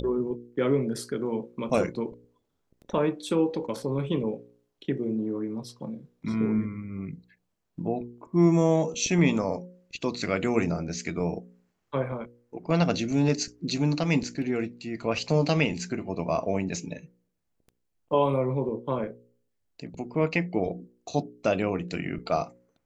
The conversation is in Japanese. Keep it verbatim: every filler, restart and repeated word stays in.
いろいろやるんですけど、まあ、ちょっと体調とかその日の気分によりますかね。うーそういう。ん。僕も趣味の一つが料理なんですけど、はいはい。僕はなんか自分でつ、自分のために作るよりっていうかは人のために作ることが多いんですね。ああ、なるほど。はい。で、僕は結構凝った料理というか、